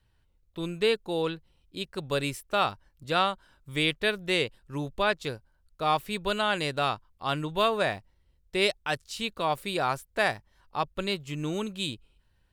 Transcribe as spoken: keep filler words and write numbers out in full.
तुं'दे कोल इक बरिस्ता जां वेटर दे रूपा च कॉफी बनाने दा अनुभव ऐ ते अच्छी कॉफी आस्तै अपने जुनून गी